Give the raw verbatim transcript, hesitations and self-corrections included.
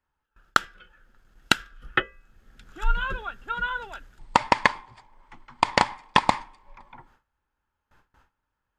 Kill another one! Kill another one!